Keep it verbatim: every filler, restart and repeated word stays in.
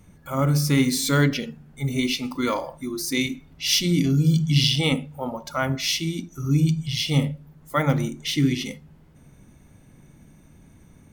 How to say surgeon in Haitian Creole? You will say chirurgien. One more time, chirurgien. Finally, chirurgien.